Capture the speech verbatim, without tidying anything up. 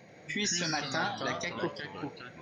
Puis ce matin, la cacophonie.